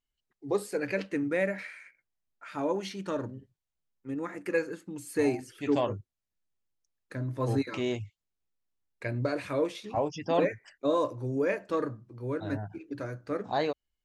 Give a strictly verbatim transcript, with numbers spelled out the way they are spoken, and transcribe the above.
بص انا اكلت امبارح حواوشي طرب من واحد كده اسمه السايس في حواوشي شبرا. طرب. كان فظيع. اوكي. كان بقى الحواوشي حواوشي جواه. طرب. اه جواه طرب، جواه آه. المنديل بتاع الطرب. ايوه.